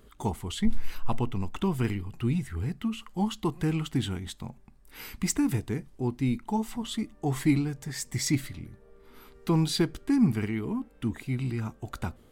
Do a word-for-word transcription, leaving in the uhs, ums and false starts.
Κόφωση από τον Οκτώβριο του ίδιου έτους ως το τέλος της ζωής του. Πιστεύετε ότι η κόφωση οφείλεται στη σύφυλλη. Τον Σεπτέμβριο του χίλια οκτακόσια